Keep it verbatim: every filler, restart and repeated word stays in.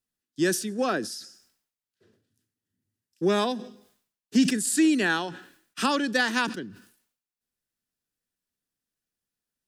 Yes, he was. Well, he can see now. How did that happen?